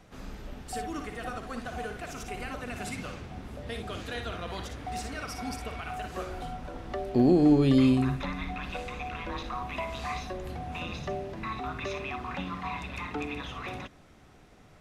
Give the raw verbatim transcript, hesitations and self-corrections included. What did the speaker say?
Seguro que te has dado cuenta, pero el caso es que ya no te necesito. Encontré dos robots diseñados justo para hacer pruebas. Uy.